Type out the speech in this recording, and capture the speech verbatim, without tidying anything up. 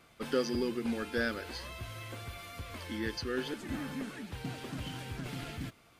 but does a little bit more damage. E X version.